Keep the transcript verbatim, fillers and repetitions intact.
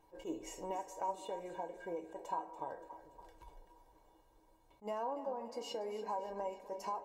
piece. Next, I'll show you how to create the top part. Now I'm going to show you how to make the top